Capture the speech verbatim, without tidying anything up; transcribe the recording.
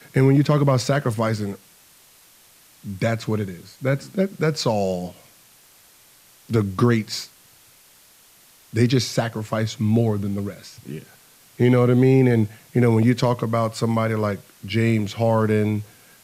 And when you talk about sacrificing, that's what it is. That's that. That's all. The greats, they just sacrifice more than the rest. Yeah. You know what I mean? And, you know, when you talk about somebody like James Harden,